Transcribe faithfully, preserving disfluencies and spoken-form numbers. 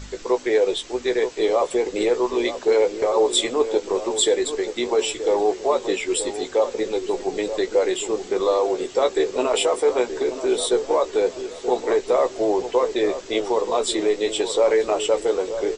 Pe propria răspundere, E A fermierului că, că a obținut producția respectivă și că o poate justifica prin documente care sunt la unitate, în așa fel încât să poată completa cu toate informațiile necesare, în așa fel încât